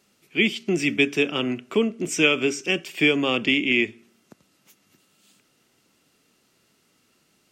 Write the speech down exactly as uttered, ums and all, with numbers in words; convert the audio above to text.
Richten Sie bitte an kundenservice at firma punkt de.